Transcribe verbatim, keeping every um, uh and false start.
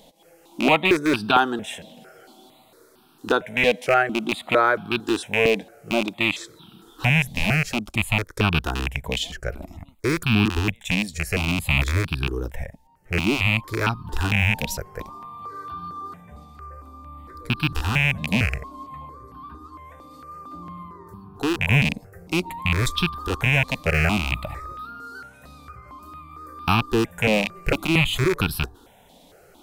What is this dimension that we are trying to describe with this word meditation? हम इस ध्यान शब्द के साथ क्या बताने की कोशिश कर रहे हैं? एक मूलभूत चीज जिसे हमें समझने की जरूरत है वो ये है कि आप ध्यान नहीं कर सकते, क्योंकि ध्यान गुण है। कोई गुण एक निश्चित प्रक्रिया का परिणाम होता है। आप एक प्रक्रिया शुरू कर सकते